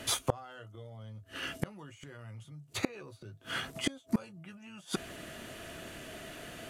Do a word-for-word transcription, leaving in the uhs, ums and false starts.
fire going, and we're sharing some tales that just might give you some